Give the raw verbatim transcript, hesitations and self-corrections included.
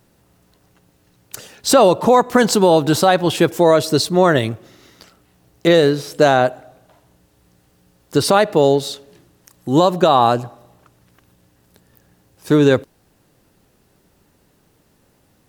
So a core principle of discipleship for us this morning is that disciples love God through their